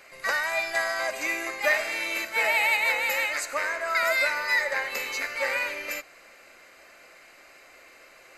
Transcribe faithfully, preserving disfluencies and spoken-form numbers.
I love you, baby. It's quite alright. I need you, baby.